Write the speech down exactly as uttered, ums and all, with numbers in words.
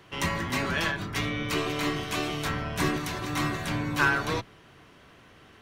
You and me. I wrote